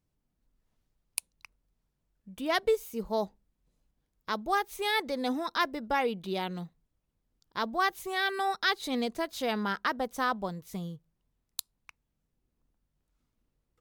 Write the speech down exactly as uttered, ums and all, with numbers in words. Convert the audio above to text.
Dua bi si hɔ. Aboatea de ne ho abebare dua no. Aboatea no atwe ne tɛkrɛma abɛto abɔnten.